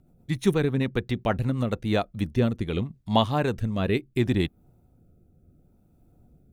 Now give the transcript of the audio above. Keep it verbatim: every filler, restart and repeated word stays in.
തിരിച്ചുവരവിനെപ്പറ്റി പഠനം നടത്തിയ വിദ്യാർത്ഥികളും മഹാരഥന്മാരെ എതിരേറ്റു